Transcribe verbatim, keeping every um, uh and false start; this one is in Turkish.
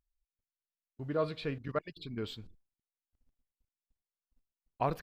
Bu birazcık şey güvenlik için diyorsun. Artık